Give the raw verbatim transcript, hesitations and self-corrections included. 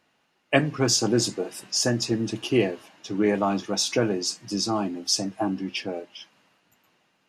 Empress Elizabeth sent him to Kiev to realize Rastrelli's design of Saint Andrew Church.